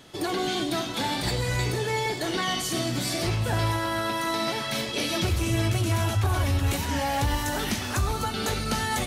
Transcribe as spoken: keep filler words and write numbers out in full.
너무 높아 하늘을 더 맞추고 싶어. Yeah, you're making me your boy with love. I'm about my mind.